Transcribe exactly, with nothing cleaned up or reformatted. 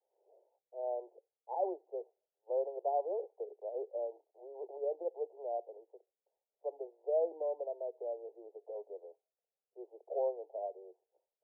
And I was just learning about real estate, right? And we we ended up looking up, and he just, from the very moment I met Daniel, he was a go-giver. He was just pouring into others.